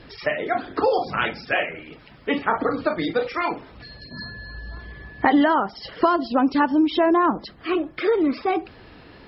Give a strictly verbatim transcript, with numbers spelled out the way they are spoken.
Say? Of course I say. It happens to be the truth. At last, Father's rung to have them shown out. Thank goodness, they're